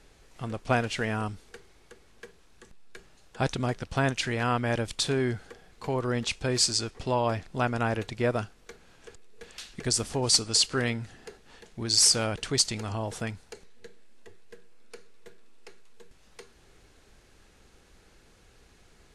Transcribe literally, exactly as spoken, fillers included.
on the planetary arm. I had to make the planetary arm out of two quarter inch pieces of ply laminated together because the force of the spring was uh, twisting the whole thing.